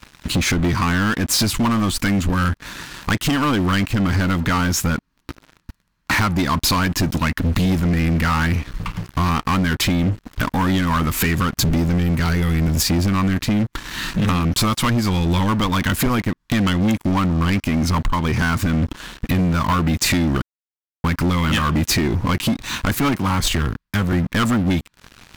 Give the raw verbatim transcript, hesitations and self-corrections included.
he should be higher. It's just one of those things where I can't really rank him ahead of guys that have the upside to like be the main guy uh, on their team, or you know, are the favorite to be the main guy going into the season on their team. Mm-hmm. Um, so that's why he's a little lower. But like, I feel like in my week one rankings, I'll probably have him in the R B two, like low end yep. R B two. Like he, I feel like last year, every every week,